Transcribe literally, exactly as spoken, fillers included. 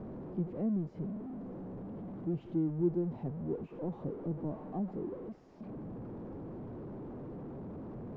If anything, which they wouldn't have watched or heard about otherwise.